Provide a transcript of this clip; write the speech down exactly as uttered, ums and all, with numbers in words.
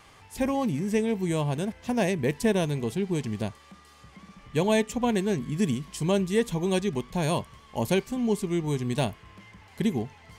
새로운 인생을 부여하는 하나의 매체라는 것을 보여줍니다. 영화의 초반에는 이들이 주만지에 적응하지 못하여 어설픈 모습을 보여줍니다. 그리고